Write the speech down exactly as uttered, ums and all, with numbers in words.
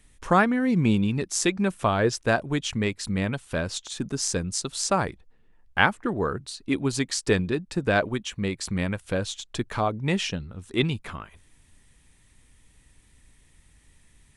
Primary meaning, it signifies that which makes manifest to the sense of sight. Afterwards, it was extended to that which makes manifest to cognition of any kind.